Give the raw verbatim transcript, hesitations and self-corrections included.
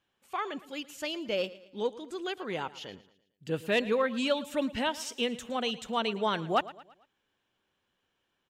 Farm and Fleet same-day local delivery option. Defend your yield from pests in twenty twenty-one. What?